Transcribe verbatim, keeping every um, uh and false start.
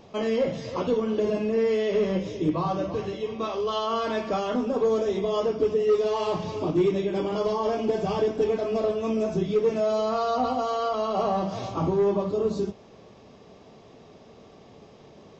അതുകൊണ്ട് തന്നെ ഇബാദത്ത് ചെയ്യുമ്പോ അല്ലാഹനെ കാണുന്ന പോലെ ഇബാദത്ത് ചെയ്യുക. മദീനയുടെ മണവാളന്റെ ചാരത്ത് കിടന്നിറങ്ങുന്ന സയ്യിദുനാ അബൂബക്കർ